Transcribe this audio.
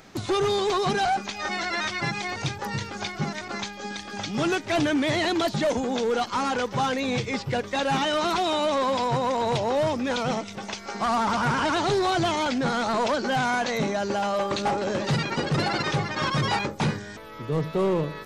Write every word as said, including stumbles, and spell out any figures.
सुरूर मुल्कन में मशहूर आर बाणी इश्क करायो म्या ओला म्या ओला रे अल्लाह। दोस्तों